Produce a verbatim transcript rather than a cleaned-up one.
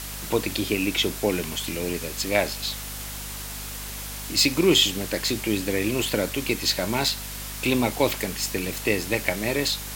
οπότε και είχε λήξει ο πόλεμος στη λωρίδα της Γάζας. Οι συγκρούσεις μεταξύ του Ισραηλινού στρατού και της Χαμάς κλιμακώθηκαν τις τελευταίες δέκα μέρες